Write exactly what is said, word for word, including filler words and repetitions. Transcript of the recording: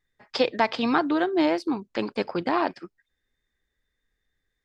que- da queimadura mesmo. Tem que ter cuidado.